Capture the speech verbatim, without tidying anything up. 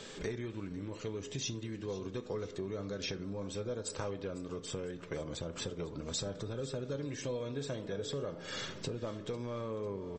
პერიოდული მიმოხილვისთვის ინდივიდუალური და კოლექტიური ანგარიშები მოამზადა, რაც თავიდან როცა იყვია მას არაფერს არ გეუბნება საერთოდ არავის არ არის მნიშვნელოვანი და საინტერესო რამ. სწორედ ამიტომ